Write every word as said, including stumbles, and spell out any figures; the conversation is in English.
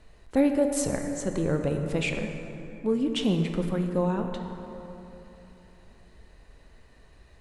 "Very good, sir," said the urbane fisher. "Will you change before you go out?"